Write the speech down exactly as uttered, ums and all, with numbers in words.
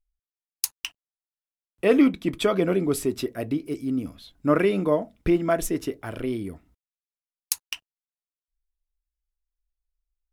Eliud Kipchoge noringo seche adi e Ineos? Noringo piny mar seche ariyo.